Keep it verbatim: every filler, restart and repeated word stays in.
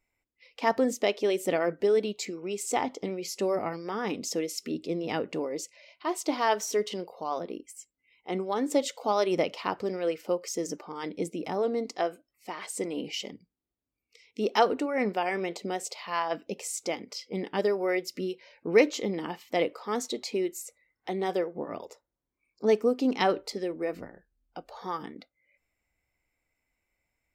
Kaplan speculates that our ability to reset and restore our mind, so to speak, in the outdoors has to have certain qualities. And one such quality that Kaplan really focuses upon is the element of fascination. The outdoor environment must have extent, in other words, be rich enough that it constitutes another world, like looking out to the river, a pond.